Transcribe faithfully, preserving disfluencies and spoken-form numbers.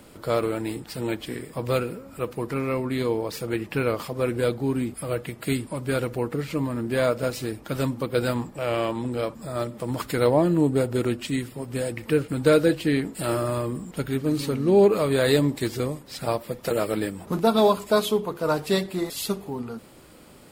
کارو یعنی څنګه چې خبر رپورټر راوړي او سب ایډیټر خبر بیا ګوري هغه ټکی او بیا رپورټر شومن بیا داسې قدم په قدم موږ په مخ کې روان او بیا بیرو چیف او بیا ایډیټر نو دا د چې تقریبا سلور او یایم کې زه صحافت تر غلم. په دغه وخت تاسو په کراچۍ کې سکول